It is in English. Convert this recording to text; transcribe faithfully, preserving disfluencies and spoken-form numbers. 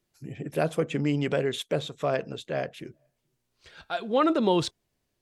If that's what you mean, you better specify it in the statute. Uh, one of the most